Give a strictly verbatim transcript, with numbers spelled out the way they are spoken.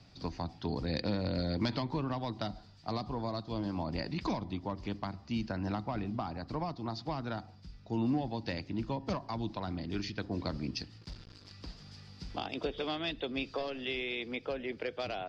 questo fattore. Eh, metto ancora una volta alla prova la tua memoria. Ricordi qualche partita nella quale il Bari ha trovato una squadra con un nuovo tecnico, però ha avuto la meglio, è riuscita comunque a vincere? Ma in questo momento mi cogli, mi cogli impreparato.